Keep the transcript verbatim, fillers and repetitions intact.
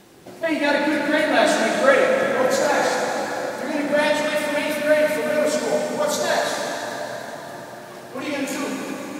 Hey, you got a good grade last week. Great. What's next? You're going to graduate from eighth grade from middle school. What's next? What are you going to do?